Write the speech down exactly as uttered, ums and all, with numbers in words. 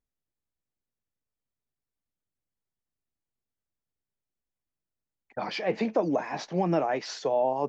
Gosh, I think the last one that I saw